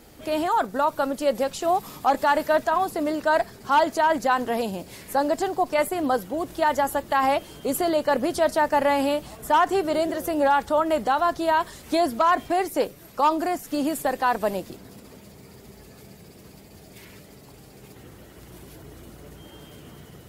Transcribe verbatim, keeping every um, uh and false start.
के हैं और ब्लॉक कमेटी अध्यक्षों और कार्यकर्ताओं से मिलकर हालचाल जान रहे हैं। संगठन को कैसे मजबूत किया जा सकता है, इसे लेकर भी चर्चा कर रहे हैं। साथ ही वीरेंद्र सिंह राठौड़ ने दावा किया कि इस बार फिर से कांग्रेस की ही सरकार बनेगी।